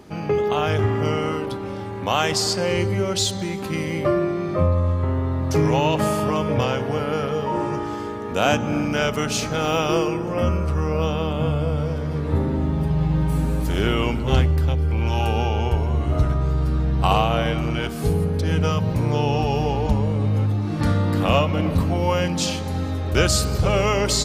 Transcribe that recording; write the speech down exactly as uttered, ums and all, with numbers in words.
I heard my Savior speaking, draw from my well that never shall run dry. Fill my cup, Lord, I lift it up, Lord. Come and quench this thirst